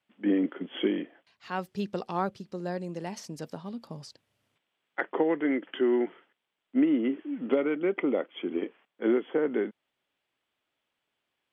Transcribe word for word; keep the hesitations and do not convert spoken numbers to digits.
being could see. Have people, are people learning the lessons of the Holocaust? According to me, very little actually. As I said,